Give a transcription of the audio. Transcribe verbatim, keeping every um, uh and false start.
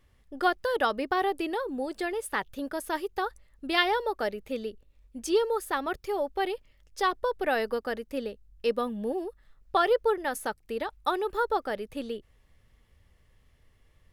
ଗତ ରବିବାର ଦିନ ମୁଁ ଜଣେ ସାଥୀଙ୍କ ସହିତ ବ୍ୟାୟାମ କରିଥିଲି, ଯିଏ ମୋ ସାମର୍ଥ୍ୟ ଉପରେ ଚାପ ପ୍ରୟୋଗ କରିଥିଲେ, ଏବଂ ମୁଁ ପରିପୂର୍ଣ୍ଣ ଶକ୍ତିର ଅନୁଭବ କରିଥିଲି।